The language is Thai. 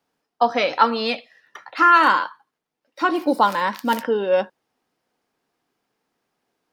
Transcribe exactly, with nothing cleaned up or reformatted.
โอเคเอางี้ถ้าเท่าที่กูฟังนะมันคือ